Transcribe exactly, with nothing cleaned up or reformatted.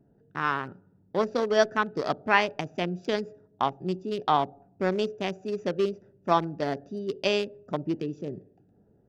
are also welcome to apply exemptions of meeting or permit taxi service from the T A computation.